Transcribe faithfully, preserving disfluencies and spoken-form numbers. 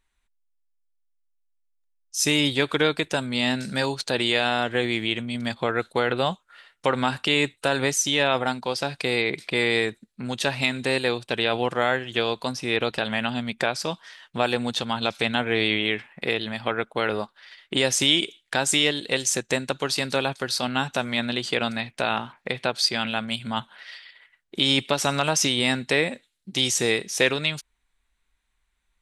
Sí, yo creo que también me gustaría revivir mi mejor recuerdo, por más que tal vez sí habrán cosas que, que mucha gente le gustaría borrar, yo considero que al menos en mi caso vale mucho más la pena revivir el mejor recuerdo. Y así casi el, el setenta por ciento de las personas también eligieron esta, esta opción, la misma. Y pasando a la siguiente, dice, ser un